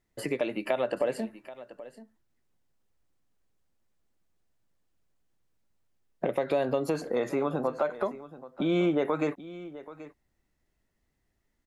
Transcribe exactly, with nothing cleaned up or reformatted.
Así que calificarla, ¿te parece? ¿Calificarla, te parece? Perfecto, entonces eh, seguimos en contacto y ya cualquier